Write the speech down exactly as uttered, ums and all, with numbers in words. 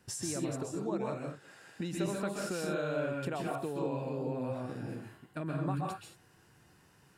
senaste, senaste åren. Visar någon slags eh, kraft och, och ja, men makt